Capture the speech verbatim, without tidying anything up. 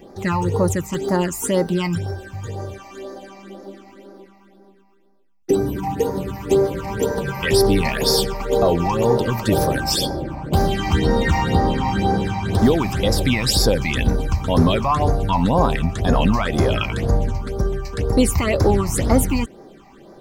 Trauliko zacrta Serbien. S B S, a world of difference. You're with S B S Serbian, on mobile, online and on radio. Vi ste uz S B S